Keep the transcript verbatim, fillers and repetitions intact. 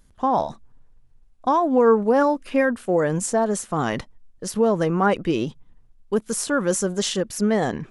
Paul. All were well cared for and satisfied, as well they might be, with the service of the ship's men.